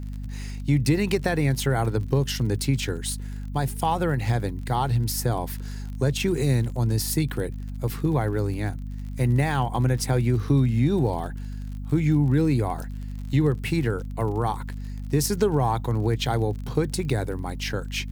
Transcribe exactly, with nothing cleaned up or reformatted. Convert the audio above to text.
You didn't get that answer out of the books from the teachers. My Father in heaven, God himself, let you in on this secret of who I really am. And now I'm going to tell you who you are, who you really are. You are Peter, a rock. This is the rock on which I will put together my church.